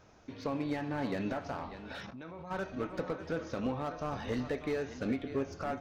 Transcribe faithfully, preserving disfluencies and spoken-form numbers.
स्वामी यांना यंदाचा नवभारत वृत्तपत्र समूहाचा हेल्थ केअर समिट पुरस्कार